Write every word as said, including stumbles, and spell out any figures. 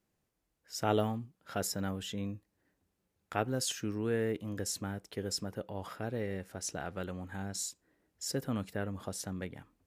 سلام، خسته نباشین. قبل از شروع این قسمت که قسمت آخر فصل اولمون هست سه تا نکته رو میخواستم بگم.